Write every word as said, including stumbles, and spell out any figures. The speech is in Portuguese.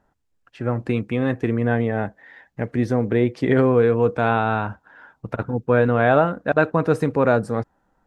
Tiver um tempinho, né? Terminar minha, minha Prison Break, eu, eu vou estar vou tá acompanhando ela. Ela dá quantas temporadas? Umas